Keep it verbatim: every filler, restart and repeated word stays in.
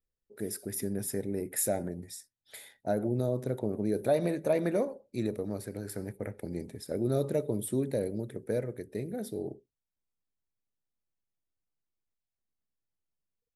que es cuestión de hacerle exámenes. ¿Alguna otra, con- como digo, tráeme, tráemelo y le podemos hacer los exámenes correspondientes? ¿Alguna otra consulta de algún otro perro que tengas o